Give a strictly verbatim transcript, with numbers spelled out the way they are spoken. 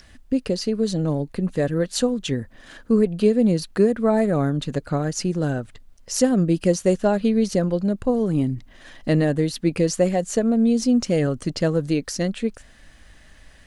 because he was an old Confederate soldier who had given his good right arm to the cause he loved. Some because they thought he resembled Napoleon, and others because they had some amusing tale to tell of the eccentric